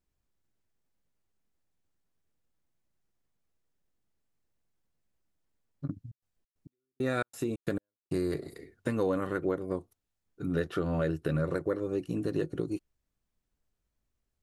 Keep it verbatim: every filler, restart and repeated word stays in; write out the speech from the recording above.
Ya, sí, en general, que tengo buenos recuerdos. De hecho, el tener recuerdos de kinder ya creo que